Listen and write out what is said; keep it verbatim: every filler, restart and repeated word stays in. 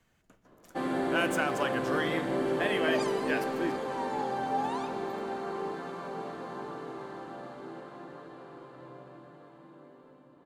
That sounds like a dream. Anyway, yes, please.